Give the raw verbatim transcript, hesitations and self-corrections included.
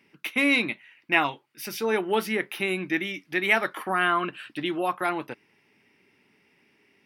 king. Now, Cecilia, was he a king? Did he did he have a crown? Did he walk around with a